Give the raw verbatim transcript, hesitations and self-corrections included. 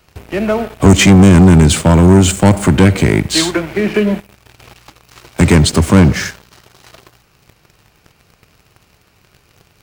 Ho Chi Minh and his followers fought for decades against the French.